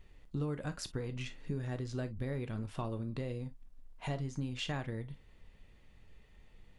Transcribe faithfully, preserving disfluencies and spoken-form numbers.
Lord Uxbridge, who had his leg buried on the following day, had his knee shattered.